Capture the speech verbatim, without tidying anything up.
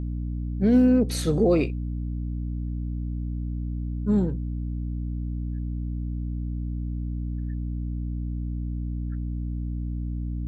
うーん、すごい。うん。